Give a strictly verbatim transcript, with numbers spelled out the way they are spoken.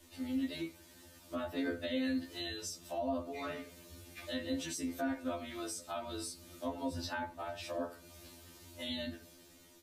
community. My favorite band is Fall Out Boy. An interesting fact about me was I was almost attacked by a shark, and